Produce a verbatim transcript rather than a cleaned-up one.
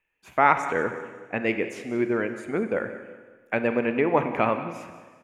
faster and they get smoother and smoother. And then when a new one comes,